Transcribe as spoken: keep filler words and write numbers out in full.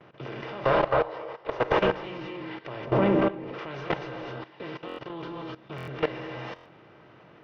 The cover is a painting by Frank Frazetta entitled The Death.